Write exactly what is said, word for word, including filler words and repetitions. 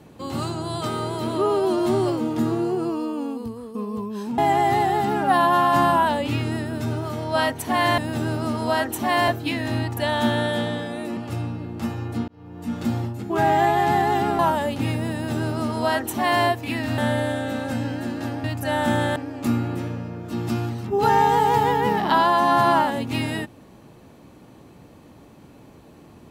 Where are you? What have you, what have you done? Where are you? What have you done? Where